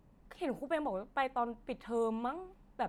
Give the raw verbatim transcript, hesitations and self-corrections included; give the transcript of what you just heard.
เห็นครูเปงบอกว่าไปตอนปิดเทอมมั้งแบบ